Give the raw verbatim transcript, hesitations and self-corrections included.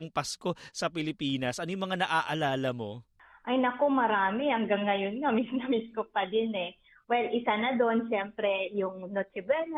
Pasko sa Pilipinas? Ano yung mga naaalala mo? Ay naku, marami. Hanggang ngayon nga, miss na miss ko pa din eh. Well, isa na doon, siyempre, yung Noche Buena.